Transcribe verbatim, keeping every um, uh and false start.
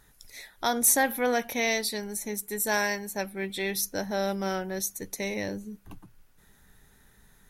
On several occasions his designs have reduced the homeowners to tears.